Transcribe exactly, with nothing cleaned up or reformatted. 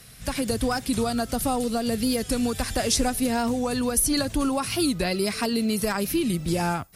المتحدة تؤكد أن التفاوض الذي يتم تحت إشرافها هو الوسيلة الوحيدة لحل النزاع في ليبيا.